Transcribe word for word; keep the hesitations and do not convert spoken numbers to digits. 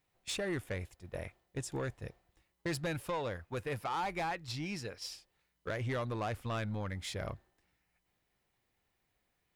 Share your faith today. It's worth it. Here's Ben Fuller with If I Got Jesus right here on the Lifeline Morning Show.